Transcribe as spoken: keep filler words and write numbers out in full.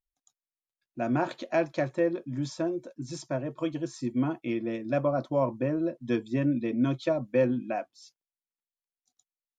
La marque Alcatel-Lucent disparaît progressivement et les laboratoires Bell deviennent les Nokia Bell Labs.